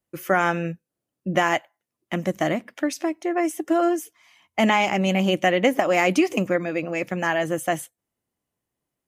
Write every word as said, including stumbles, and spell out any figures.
from that empathetic perspective, I suppose. And I, I mean, I hate that it is that way. I do think we're moving away from that as a